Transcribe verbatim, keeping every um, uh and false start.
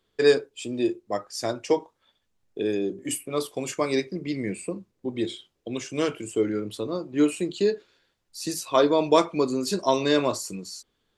kere şimdi bak sen çok e, üstü nasıl konuşman gerektiğini bilmiyorsun. Bu bir. Onu şuna ötürü söylüyorum sana. Diyorsun ki siz hayvan bakmadığınız için anlayamazsınız.